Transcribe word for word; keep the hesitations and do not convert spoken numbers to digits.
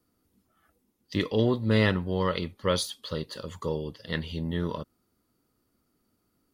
The old man wore a breastplate of gold, and he knew of it.